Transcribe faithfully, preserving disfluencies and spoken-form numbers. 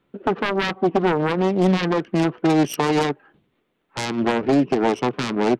اتفاق وقتی که به عنوان این حالت میفته شاید همراهی که قشنگ همراهی